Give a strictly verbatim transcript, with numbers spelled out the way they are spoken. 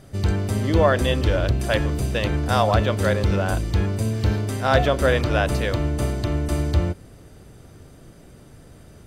You are a ninja type of thing. Oh, I jumped right into that. I jumped right into that too.